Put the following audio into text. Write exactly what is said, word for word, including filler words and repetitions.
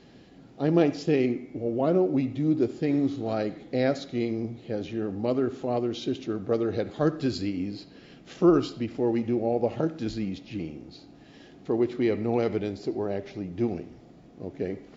I might say, well, why don't we do the things like asking, has your mother, father, sister, or brother had heart disease first before we do all the heart disease genes, for which we have no evidence that we're actually doing, okay?